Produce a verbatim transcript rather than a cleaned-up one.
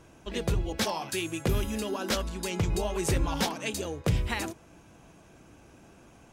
They blew apart, baby girl, you know I love you and you always in my heart. Hey yo, half